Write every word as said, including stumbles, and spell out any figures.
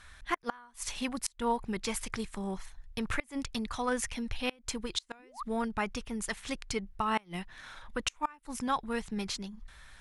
At last he would stalk majestically forth, imprisoned in collars compared to which those worn by Dickens's afflicted Byler were trifles not worth mentioning.